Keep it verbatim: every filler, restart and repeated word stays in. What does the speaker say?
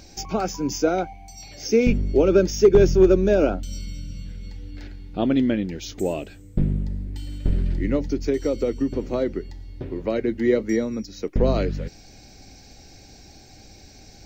Possum, sir. See? One of them cigarettes with a mirror. How many men in your squad? Enough to take out that group of hybrid, provided we have the element of surprise. I